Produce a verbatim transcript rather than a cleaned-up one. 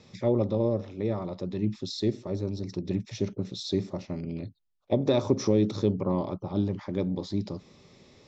بحاول أدور ليا على تدريب في الصيف، عايز أنزل تدريب في شركة في الصيف عشان أبدأ أخد شوية خبرة، أتعلم حاجات بسيطة.